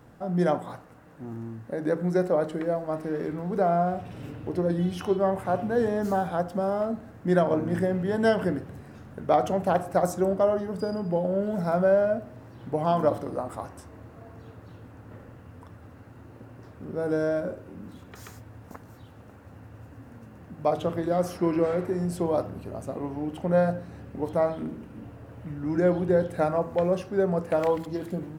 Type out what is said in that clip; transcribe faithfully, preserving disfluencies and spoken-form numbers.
من میرم خط. یعنی پانزده تا بچه‌ای هم منطقه علمی بودن. گفتم اگه هیچ کدوم خط نه من حتما میرم حالا میخوام بیه نمیخوام. بچه‌ام تحت تاثیر اون قرار گرفتن و با اون همه با هم رفته بودن خط. ولی بچه‌ها خیلی از شجاعت این صحبت میکنن. مثلا رو رودخونه گفتن لوله بوده، تناب بالاش بوده، ما تناب میگرفتیم